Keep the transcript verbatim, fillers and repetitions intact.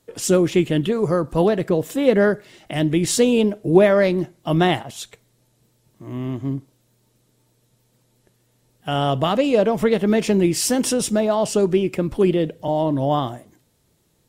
so she can do her political theater and be seen wearing a mask. Mm-hmm. Uh, Bobby, uh, don't forget to mention the census may also be completed online.